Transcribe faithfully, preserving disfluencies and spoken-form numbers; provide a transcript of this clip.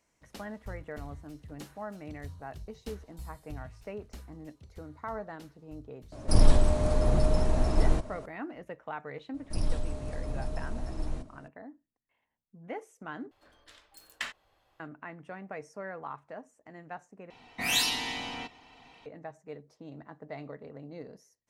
explanatory journalism to inform Mainers about issues impacting our state and to empower them to be engaged. This program is a collaboration between W B R U F M and the Maine Monitor. This month, um, I'm joined by Sawyer Loftus, an investigative investigative team at the Bangor Daily News.